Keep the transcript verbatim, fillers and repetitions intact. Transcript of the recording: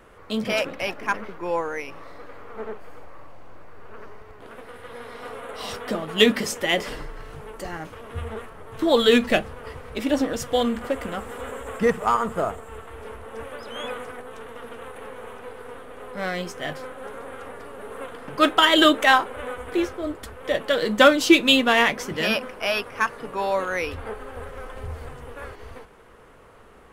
Pick a category. Oh god, Luca's dead. Damn. Poor Luca. If he doesn't respond quick enough. Give answer. Oh, he's dead. Goodbye, Luca. Please don't, don't, don't shoot me by accident. Pick a category.